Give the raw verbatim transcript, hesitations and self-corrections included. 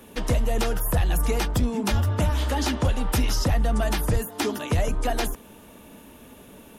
Tenga not sana sketu. Kanshi politician da manifesto. Ngaya ikala